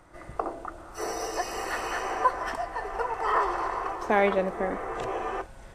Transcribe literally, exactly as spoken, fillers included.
Sorry, Jennifer.